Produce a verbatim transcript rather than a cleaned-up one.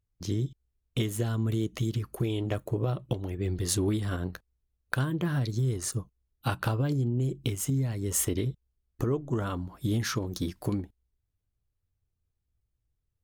ezamureteire kwenda kuba omwebembezi w'ihanga, kandi ahari ezo akaba aine ezi yayesire porogaramu y'enshonga ikumi.